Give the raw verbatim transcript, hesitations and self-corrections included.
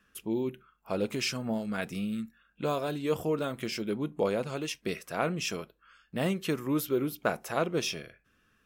بود. حالا که شما اومدین لااقل یه خوردم که شده بود باید حالش بهتر میشد، نه اینکه روز به روز بدتر بشه.